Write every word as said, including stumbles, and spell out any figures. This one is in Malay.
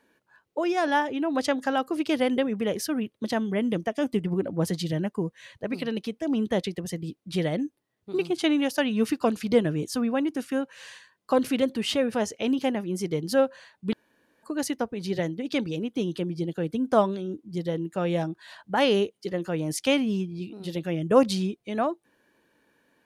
Oh yalah, you know, macam kalau aku fikir random, it be like so re- macam random. Takkan tiba-tiba nak buat pasal jiran aku. Tapi hmm. kerana kita minta cerita pasal di- jiran, hmm. you can share in your story. You feel confident of it. So we want you to feel confident to share with us any kind of incident. So bila aku kasih topik jiran tu, it can be anything. It can be jiran kau yang ting-tong, jiran kau yang baik, jiran kau yang scary, hmm. jiran kau yang dodgy, you know.